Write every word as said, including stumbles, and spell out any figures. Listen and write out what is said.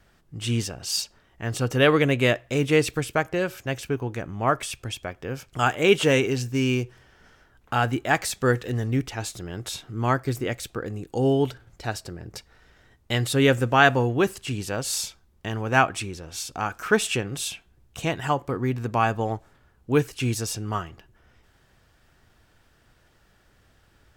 Jesus. And so today we're going to get A J's perspective. Next week we'll get Mark's perspective. Uh, A J is the uh, the expert in the New Testament. Mark is the expert in the Old Testament. And so you have the Bible with Jesus and without Jesus. Uh, Christians can't help but read the Bible with Jesus in mind.